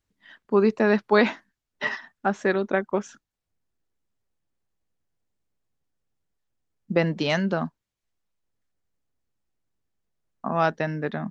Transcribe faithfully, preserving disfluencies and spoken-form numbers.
Pudiste después hacer otra cosa. Vendiendo o atender.